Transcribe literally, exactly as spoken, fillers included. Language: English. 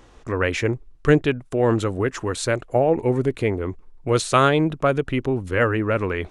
declaration, printed forms of which were sent all over the kingdom, was signed by the people very readily.